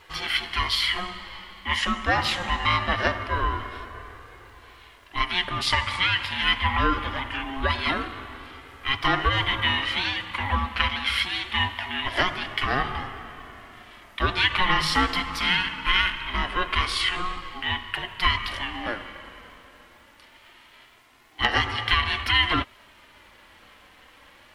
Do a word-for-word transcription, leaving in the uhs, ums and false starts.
L'édification ne se pas sur le même rapport. La vie consacrée qui est de l'ordre du moyen est un mode de vie que l'on qualifie de plus radical, tandis que la sainteté est la vocation de tout être humain. La radicalité